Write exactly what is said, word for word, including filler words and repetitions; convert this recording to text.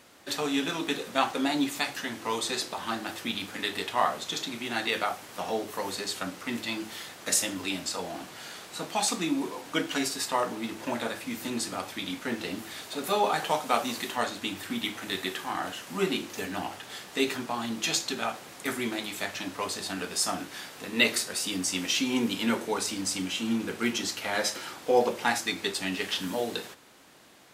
I'll tell you a little bit about the manufacturing process behind my three D printed guitars, just to give you an idea about the whole process from printing, assembly, and so on. So possibly a good place to start would be to point out a few things about three D printing. So though I talk about these guitars as being three D printed guitars, really they're not. They combine just about every manufacturing process under the sun. The necks are C N C machined, the inner core C N C machined, the bridge is cast, all the plastic bits are injection molded.